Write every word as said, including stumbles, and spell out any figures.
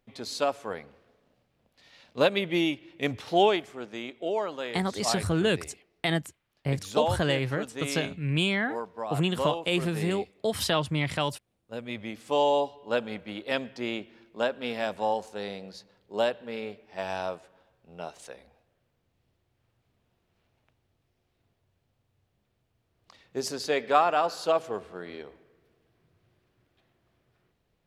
to suffering. Let me be employed for thee or lay en dat is ze gelukt. En het heeft opgeleverd dat ze meer, of in ieder geval evenveel, of zelfs meer geld. Let me be full, let me be empty, let me have all things, let me have nothing. Is to say, God, I'll suffer for you.